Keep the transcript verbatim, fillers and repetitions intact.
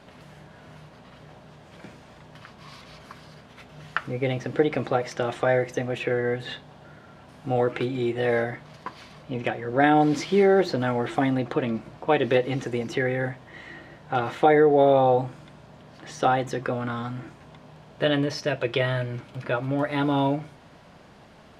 You're getting some pretty complex stuff. Fire extinguishers, more P E there. You've got your rounds here, so now we're finally putting quite a bit into the interior. Uh, firewall, sides are going on. Then in this step again, we've got more ammo.